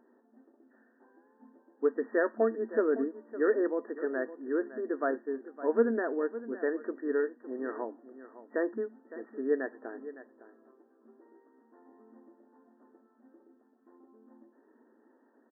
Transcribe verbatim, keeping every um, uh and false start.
With the SharePort utility, you're able to connect U S B devices over the network with any computer in your home. Thank you, and see you next time.